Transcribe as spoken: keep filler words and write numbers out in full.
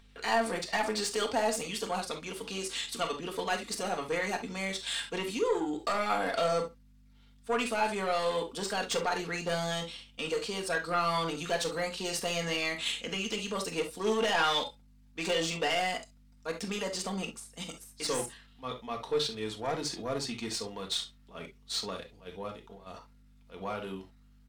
Average. Average is still passing. You still gonna have some beautiful kids. You still have a beautiful life. You can still have a very happy marriage. But if you are a forty-five year old, just got your body redone, and your kids are grown, and you got your grandkids staying there, and then you think you're supposed to get flued out because you bad, like, to me that just don't make sense. It's so my my question is, why does he, why does he get so much like slack? Like why why like why do